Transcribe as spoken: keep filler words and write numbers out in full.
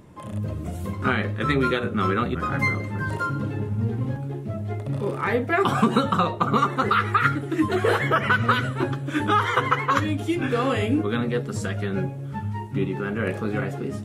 Alright, I think we got it. No, we don't use our eyebrow first. Oh, eyebrow? I mean, keep going. We're gonna get the second beauty blender. Right, close your eyes, please.